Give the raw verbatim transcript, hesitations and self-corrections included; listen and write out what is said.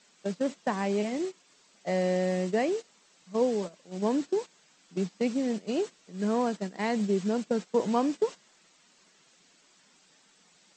فشفت عيان آه جاي هو ومامته بيشتكي من ايه؟ ان هو كان قاعد بيتنطط فوق مامته